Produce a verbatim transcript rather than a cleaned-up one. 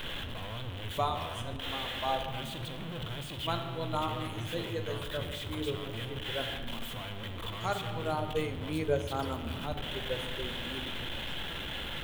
मन नाम सैयद तफसीर हर मुरादे मीर सानम हर की दस्ते